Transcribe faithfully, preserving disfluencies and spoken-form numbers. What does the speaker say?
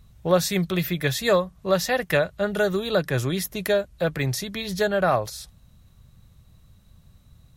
La simplificació la cerca en reduir la casuística a principis generals.